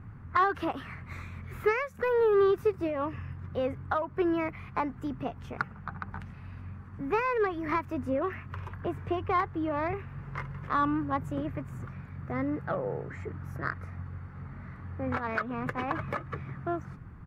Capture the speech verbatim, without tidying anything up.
Okay, first thing you need to do is open your empty pitcher. Then what you have to do is pick up your, um, let's see if it's done. Oh, shoot, it's not. There's water in here, sorry. Well,